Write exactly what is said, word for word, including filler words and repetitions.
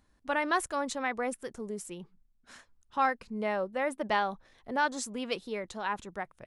But I must go and show my bracelet to Lucy. Hark, no, there's the bell, and I'll just leave it here till after breakfast.